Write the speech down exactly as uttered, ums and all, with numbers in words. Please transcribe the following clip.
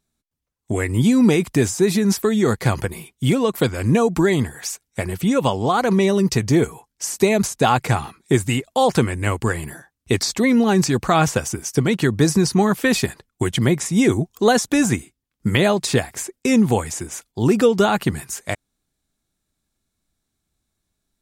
When you make decisions for your company, you look for the no-brainers. And if you have a lot of mailing to do, Stamps dot com is the ultimate no-brainer. It streamlines your processes to make your business more efficient, which makes you less busy. Mail checks, invoices, legal documents, and